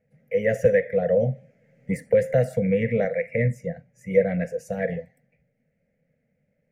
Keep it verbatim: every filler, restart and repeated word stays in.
Ella se declaró dispuesta a asumir la regencia si era necesario.